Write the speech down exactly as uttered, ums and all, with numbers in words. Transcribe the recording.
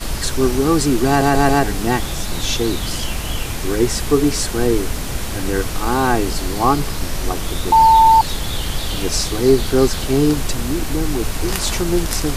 were rosy ratternecks and shapes, gracefully swayed, and their eyes wantoned like the big. And the slave girls came to meet them with instruments of